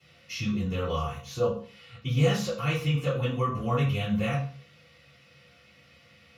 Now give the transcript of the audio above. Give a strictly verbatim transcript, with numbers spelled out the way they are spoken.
issue in their lives. So, yes, I think that when we're born again, that